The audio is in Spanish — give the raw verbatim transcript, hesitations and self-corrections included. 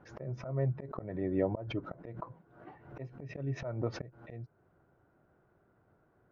extensamente con el idioma yucateco, especializándose en